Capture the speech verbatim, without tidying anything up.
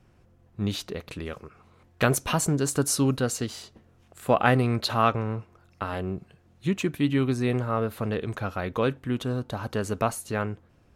nicht erklären. Ganz passend ist dazu, dass ich vor einigen Tagen ein YouTube-Video gesehen habe von der Imkerei Goldblüte. Da hat der Sebastian